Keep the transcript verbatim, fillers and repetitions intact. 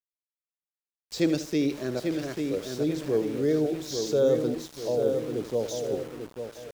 Timothy and Timothy, and these were real servants of the gospel.